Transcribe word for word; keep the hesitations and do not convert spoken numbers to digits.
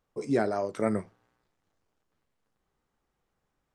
y a la otra no.